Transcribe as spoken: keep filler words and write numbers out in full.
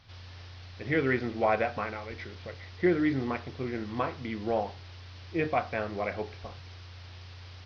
And here are the reasons why that might not be true. Sorry. Here are the reasons my conclusion might be wrong if I found what I hope to find.